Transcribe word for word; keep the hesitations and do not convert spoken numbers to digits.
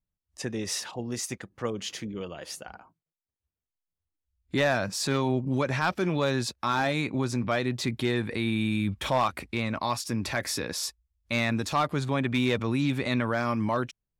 to this holistic approach to your lifestyle? Yeah. So what happened was I was invited to give a talk in Austin, Texas, and the talk was going to be, I believe, in around March